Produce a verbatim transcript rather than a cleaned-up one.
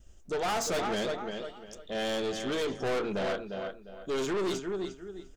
the last segment, and it's really important that there's really